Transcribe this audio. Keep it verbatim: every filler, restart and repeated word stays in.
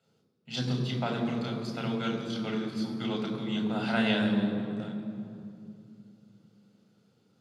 Že to tím pádem pro tu jako starou gardu třeba lidovců bylo takový jako na hraně nebo tak.